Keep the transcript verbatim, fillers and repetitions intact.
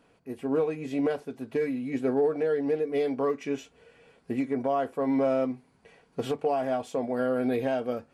It's a real easy method to do. You use the ordinary Minuteman brooches that you can buy from um, the supply house somewhere, and they have a